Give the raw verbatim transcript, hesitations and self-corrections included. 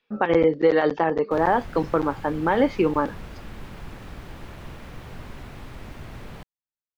Paredes del altar decoradas con formas animales y humanas.